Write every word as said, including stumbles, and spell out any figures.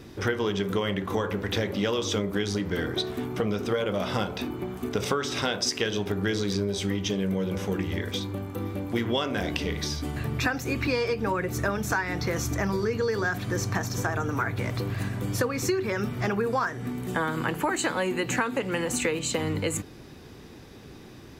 The privilege of going to court to protect Yellowstone grizzly bears from the threat of a hunt, the first hunt scheduled for grizzlies in this region in more than forty years. We won that case. Trump's E P A ignored its own scientists and illegally left this pesticide on the market. So we sued him, and we won. Um, unfortunately, the Trump administration is